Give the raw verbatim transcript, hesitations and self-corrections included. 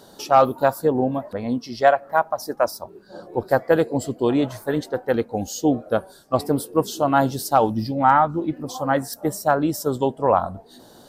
achado que a Feluma, a gente gera capacitação, porque a teleconsultoria, diferente da teleconsulta, nós temos profissionais de saúde de um lado e profissionais especialistas do outro lado.